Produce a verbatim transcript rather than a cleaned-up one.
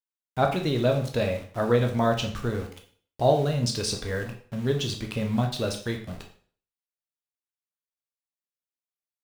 After the eleventh day, our rate of march improved. All lanes disappeared, and ridges became much less frequent.